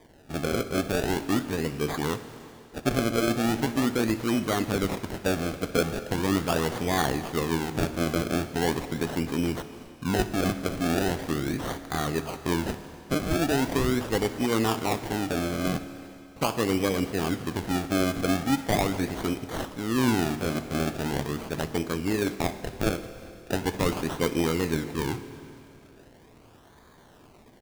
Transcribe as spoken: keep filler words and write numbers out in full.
Israel this year. fifteen thirty-three, John Titus says that the coronavirus lies, so the latest predictions in this multi-law series. Uh, it's fifteen series that if you are not watching the properly well informed, because you've been some deep dives into some extremely information levels that I think are years off of the process that we are living through.